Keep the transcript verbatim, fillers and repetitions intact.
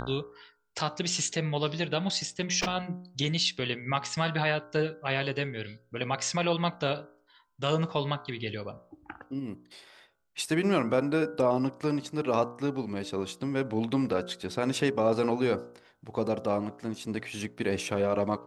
tatlı bir sistemim olabilirdi ama o sistemi şu an geniş, böyle maksimal bir hayatta hayal edemiyorum. Böyle maksimal olmak da dağınık olmak gibi geliyor bana. Hmm. İşte bilmiyorum, ben de dağınıklığın içinde rahatlığı bulmaya çalıştım ve buldum da açıkçası. Hani şey bazen oluyor, bu kadar dağınıklığın içinde küçücük bir eşyayı aramak